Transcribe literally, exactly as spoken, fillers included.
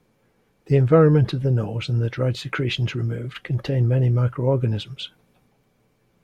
The environment of the nose and the dried secretions removed contain many microorganisms.